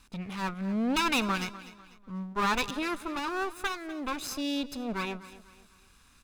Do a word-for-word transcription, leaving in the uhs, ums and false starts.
Didn't have no name on it. Brought it here for my old friend Darcy Timgrave.